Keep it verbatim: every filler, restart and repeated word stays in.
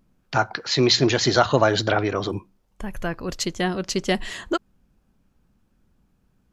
tak si myslím, že si zachovajú zdravý rozum. Tak, tak, určite, určite.